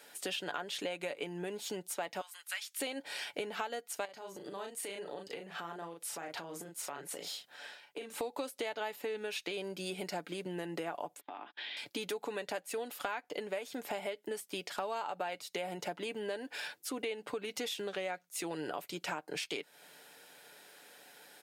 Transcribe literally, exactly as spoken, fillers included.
Anschläge in München zweitausendsechzehn, in Halle zweitausendneunzehn und in Hanau zweitausendzwanzig. Im Fokus der drei Filme stehen die Hinterbliebenen der Opfer. Die Dokumentation fragt, in welchem Verhältnis die Trauerarbeit der Hinterbliebenen zu den politischen Reaktionen auf die Taten steht.